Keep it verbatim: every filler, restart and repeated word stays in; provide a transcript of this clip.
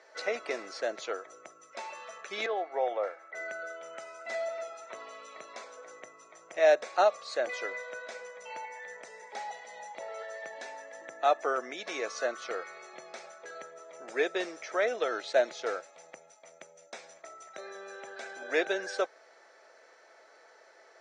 Taken sensor. Peel roller. Head up sensor. Upper media sensor. Ribbon trailer sensor. Ribbon support.